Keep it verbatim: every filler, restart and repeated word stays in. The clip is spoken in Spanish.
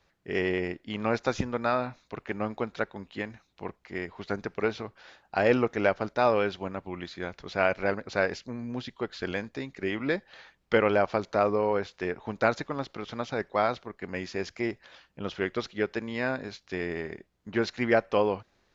eh, y no está haciendo nada porque no encuentra con quién, porque justamente por eso a él lo que le ha faltado es buena publicidad. O sea, realmente, o sea, es un músico excelente, increíble, pero le ha faltado este juntarse con las personas adecuadas porque me dice es que en los proyectos que yo tenía, este, yo escribía todo